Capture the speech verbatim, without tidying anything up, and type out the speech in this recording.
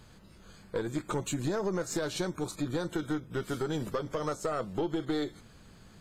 Elle dit, quand tu viens remercier Hachem pour ce qu'il vient de te, de te donner, une bonne parnassa, un beau bébé,